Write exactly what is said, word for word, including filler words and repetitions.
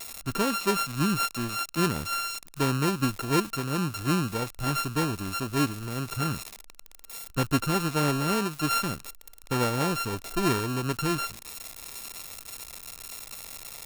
Because this yeast is in us, there may be great and undreamed of possibilities awaiting mankind. But because of our line of descent, there are also clear limitations.